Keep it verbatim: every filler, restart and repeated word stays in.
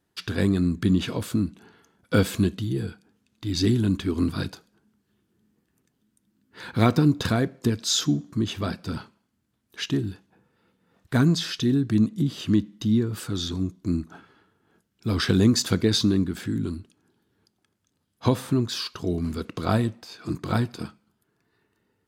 Strengen bin ich offen, öffne dir die Seelentüren weit. Ratternd treibt der Zug mich weiter. Still, ganz still bin ich mit dir versunken, lausche längst vergessenen Gefühlen. Hoffnungsstrom wird breit und breiter.